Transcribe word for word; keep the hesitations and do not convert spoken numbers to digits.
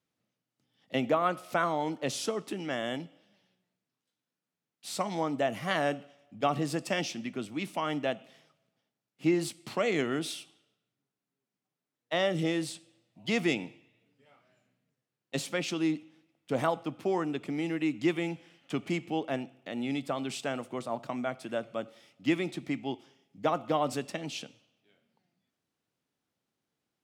And God found a certain man, someone that had got his attention, because we find that his prayers and his giving, especially to help the poor in the community, giving to people, and, and you need to understand, of course, I'll come back to that, but giving to people got God's attention.